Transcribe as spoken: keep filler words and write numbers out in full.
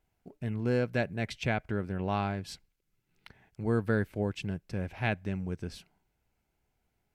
and live that next chapter of their lives. And we're very fortunate to have had them with us.